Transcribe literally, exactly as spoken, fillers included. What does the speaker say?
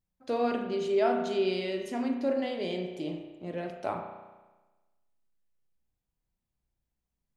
quattordici, oggi siamo intorno ai venti in realtà.